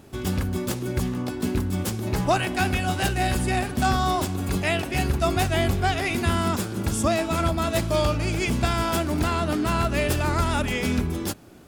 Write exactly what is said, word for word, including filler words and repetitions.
Por el camino del desierto, el viento me despeina, suave aroma de colita, no nada, nada del aire.